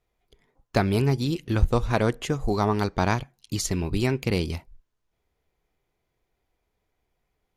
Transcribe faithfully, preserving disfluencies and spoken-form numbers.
También allí los dos jarochos jugaban al parar y se movían querellas.